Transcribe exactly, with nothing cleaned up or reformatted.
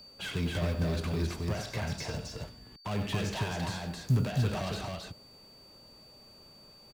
Actually diagnosed with, with breast cancer. I've just, I've just had, had the better part of